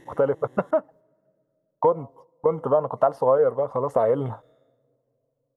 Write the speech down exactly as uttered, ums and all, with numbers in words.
مختلفة. كنت كنت بقى، انا كنت عيل صغير بقى خلاص عيلنا.